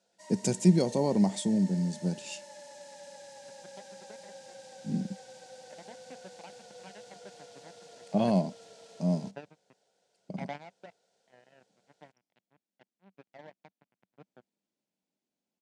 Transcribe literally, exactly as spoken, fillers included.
الترتيب يعتبر محسوم بالنسبة لي. مم. اه اه اه